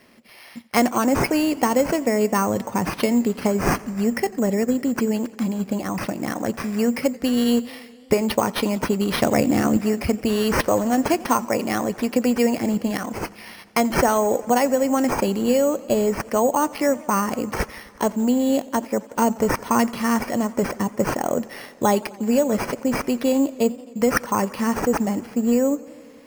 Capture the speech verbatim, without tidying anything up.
And honestly, that is a very valid question because you could literally be doing anything else right now. Like, you could be binge watching a T V show right now. You could be scrolling on TikTok right now. Like, you could be doing anything else. And so what I really want to say to you is go off your vibes of me, of your of this podcast, and of this episode. Like, realistically speaking, if this podcast is meant for you,